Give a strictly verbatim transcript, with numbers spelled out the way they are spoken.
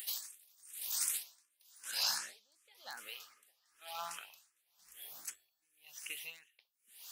Ay, vete a la verga. Ah, tenías que ser